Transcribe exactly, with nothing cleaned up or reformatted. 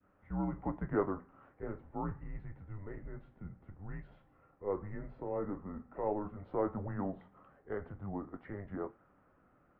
She really put together, and it's very easy to do maintenance, to, to grease uh, the inside of the collars, inside the wheels, and to do a, a change out.